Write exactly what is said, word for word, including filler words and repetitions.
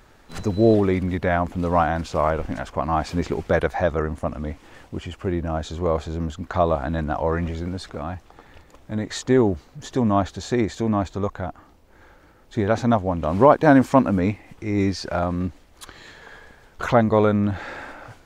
the wall leading you down from the right hand side. I think that's quite nice, and this little bed of heather in front of me, which is pretty nice as well. So there's some colour, and then that orange is in the sky, and it's still still nice to see. It's still nice to look at. So yeah, that's another one done. Right down in front of me is um, Llangollen